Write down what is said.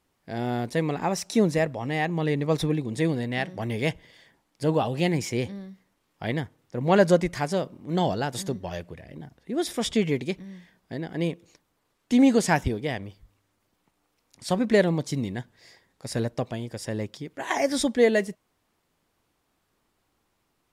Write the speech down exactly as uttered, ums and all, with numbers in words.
चाहिँ मलाई आवाज के हुन्छ यार भन यार मलाई नेपाल सुपर लिग हुन्छै हुँदैन यार भन्यो क्या जग्गो हाउ क्यान आई से होइन तर मलाई जति थाहा छ नहोला जस्तो भयो कुरा होइन हि वाज फ्रस्ट्रेटेड के होइन अनि तिमीको साथी हो क्या हामी सबै प्लेयरमा म चिन्दिनँ कसैलाई तपाईँ कसैलाई के प्रायः जसो प्लेयरलाई चाहिँ